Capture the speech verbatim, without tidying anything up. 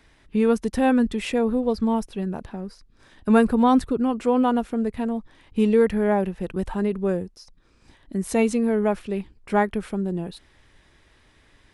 He was determined to show who was master in that house, and when commands could not draw Nanna from the kennel, he lured her out of it with honeyed words, and seizing her roughly, dragged her from the nurse.